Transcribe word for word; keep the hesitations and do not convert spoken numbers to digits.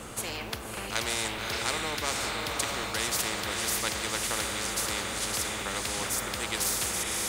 Scene. I mean, I don't know about the particular rave scene, but just like the electronic music scene is just incredible. It's the biggest